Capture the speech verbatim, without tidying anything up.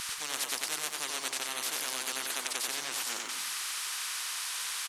Münasebetler ve Parlamenter Arası Əlaqələr Komitəsinin üzvü.